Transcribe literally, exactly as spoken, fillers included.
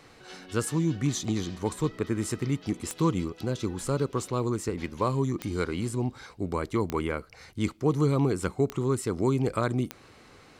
За свою більш ніж двохсотп'ятдесятилітню історію наші гусари прославилися відвагою і героїзмом у багатьох боях. Їх подвигами захоплювалися воїни армій